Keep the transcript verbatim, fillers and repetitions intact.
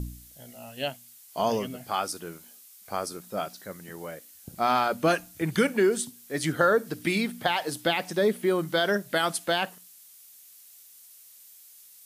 And uh, yeah, all of the there. positive, positive thoughts coming your way. Uh, but in good news, as you heard, the Beeve Pat is back today, feeling better, bounced back.